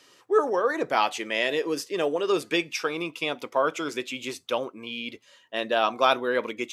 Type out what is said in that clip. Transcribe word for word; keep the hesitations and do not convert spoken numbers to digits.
We were worried about you, man. It was, you know, one of those big training camp departures that you just don't need. And uh, I'm glad we were able to get you